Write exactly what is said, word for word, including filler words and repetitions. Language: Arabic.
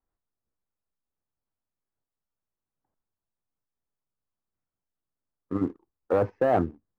مم. رسام.